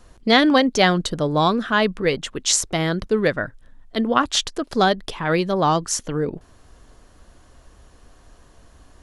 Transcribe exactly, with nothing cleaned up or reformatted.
Nan went down to the long high bridge which spanned the river and watched the flood carry the logs through.